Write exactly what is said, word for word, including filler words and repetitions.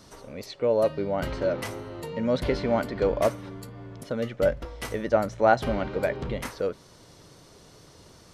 So when we scroll up, we want to, in most cases, we want to go up some image, but if it's on its last one, we want to go back to the beginning. So